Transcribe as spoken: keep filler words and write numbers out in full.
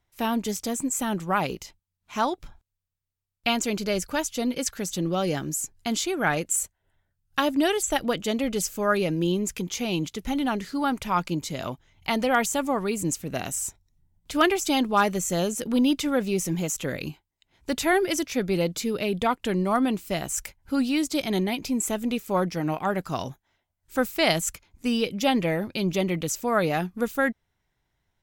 Found just doesn't sound right. Help? Answering today's question is Kristen Williams, and she writes, I've noticed that what gender dysphoria means can change depending on who I'm talking to, and there are several reasons for this. To understand why this is, we need to review some history. The term is attributed to a Doctor Norman Fiske, who used it in a nineteen seventy-four journal article. For Fiske, the gender in gender dysphoria referred